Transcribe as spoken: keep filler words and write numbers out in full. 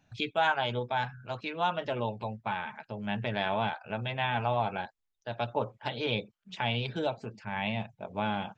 คิดว่าอะไรรู้ปะเราคิดว่ามันจะลงตรงป่าตรงนั้นไปแล้วอะแล้วไม่น่ารอดละแต่ปรากฏพระเอกใช้เฮือกสุดท้ายอะแบบว่า